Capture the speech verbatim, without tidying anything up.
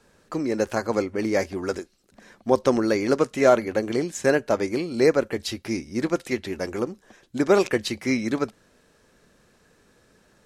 என்ற தகவல் வெளியாகியுள்ளது. மொத்தமுள்ள எழுபத்தி ஆறு இடங்களில் செனட் அவையில் லேபர் கட்சிக்கு இருபத்தி எட்டு இடங்களும் லிபரல் கட்சிக்கு இருபத்தி